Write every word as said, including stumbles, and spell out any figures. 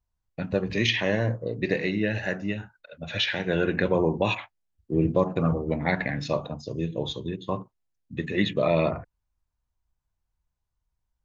فانت بتعيش حياه بدائيه هاديه، ما فيهاش حاجه غير الجبل والبحر والبارتنر اللي معاك، يعني سواء كان صديق او صديقه. بتعيش بقى